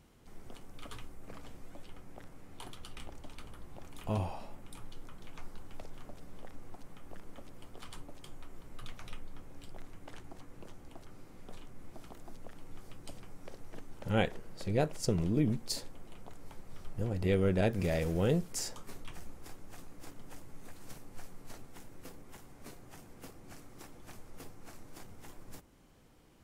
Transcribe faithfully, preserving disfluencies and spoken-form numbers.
Oh. Alright, so we got some loot. No idea where that guy went.